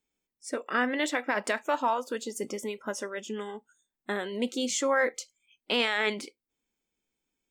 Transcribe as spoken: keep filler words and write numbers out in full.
So I'm going to talk about Duck the Halls, which is a Disney Plus original um, Mickey short. And